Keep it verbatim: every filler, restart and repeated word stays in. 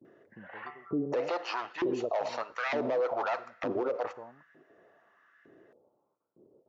D'aquests últims, el central va decorat amb una persona